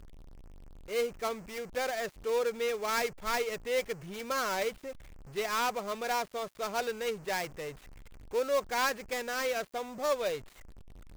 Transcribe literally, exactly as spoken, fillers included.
एहि कंप्यूटर स्टोरमे वाइ फाइ एतेक धीमा अछि जे आब हमरासँ सहल नहि जाइत अछि। कोनो काज कयनाइ असम्भव अछि।